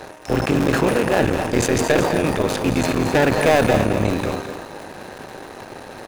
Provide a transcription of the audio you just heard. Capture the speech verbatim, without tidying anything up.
porque el mejor regalo es estar juntos y disfrutar cada momento.